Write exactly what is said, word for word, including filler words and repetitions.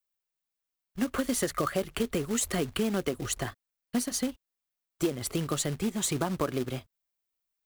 No puedes escoger qué te gusta y qué no te gusta. Es así. Tienes cinco sentidos y van por libre.